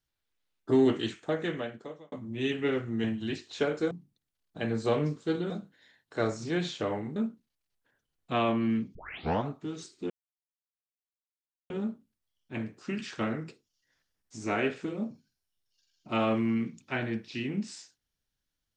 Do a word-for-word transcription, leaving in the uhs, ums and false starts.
Gut, ich packe meinen Koffer und nehme mir Lidschatten, eine Sonnenbrille, Rasierschaum, ähm, Zahnbürste, einen Kühlschrank, Seife, ähm, eine Jeans,